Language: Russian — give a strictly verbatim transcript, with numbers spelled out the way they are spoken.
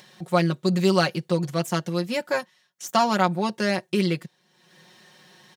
буквально подвела итог двадцатого века, стала работа электрика.